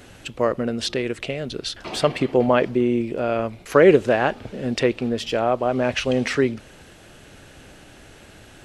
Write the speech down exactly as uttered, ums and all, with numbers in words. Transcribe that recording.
department in the state of Kansas. Some people might be uh, afraid of that in taking this job. I'm actually intrigued.